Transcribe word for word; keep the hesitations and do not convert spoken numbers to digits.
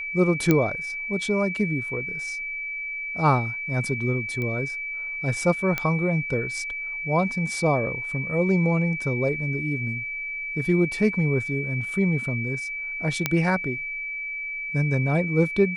Little Two Eyes, what shall I give you for this? Ah, answered Little Two Eyes, I suffer hunger and thirst, want and sorrow, from early morning till late in the evening. If you would take me with you and free me from this, I should be happy. Then the knight lifted